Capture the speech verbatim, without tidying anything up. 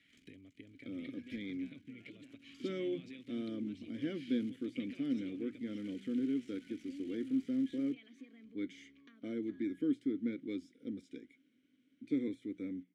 uh, obtain. So um, I have been for some time now working on an alternative that gets us away from SoundCloud, which I would be the first to admit was a mistake to host with them.